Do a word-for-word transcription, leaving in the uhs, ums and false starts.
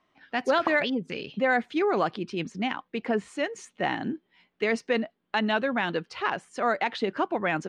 That's well, crazy. There, there are fewer lucky teams now because since then, there's been another round of tests, or actually a couple rounds